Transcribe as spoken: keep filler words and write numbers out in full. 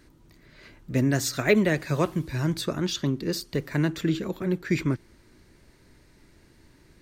Wenn das Reiben der Karotten per Hand zu anstrengend ist, der kann natürlich auch eine Küchenmaschine